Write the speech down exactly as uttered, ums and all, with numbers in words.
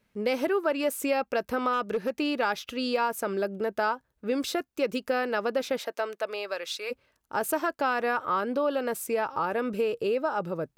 नेहरू वर्यस्य प्रथमा बृहती राष्ट्रिया संलग्नता विंशत्यधिक नवदशशतं तमे वर्षे असहकार आन्दोलनस्य आरम्भे एव अभवत्।